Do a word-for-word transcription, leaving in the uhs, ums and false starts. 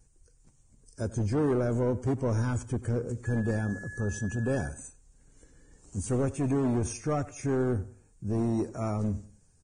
At the jury level, people have to co- condemn a person to death. And so what you do, you structure the um,